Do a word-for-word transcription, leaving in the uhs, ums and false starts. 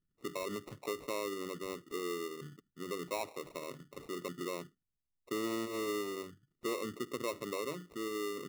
Prepararme estas cosas de una manera de una desastre, ¿sabes? Así de cantidad. ¿Tú, tú, en qué estás trabajando ahora? ¿Qué,